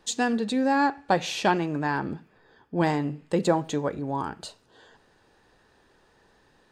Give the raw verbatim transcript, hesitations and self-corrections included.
them to do that by shunning them when they don't do what you want.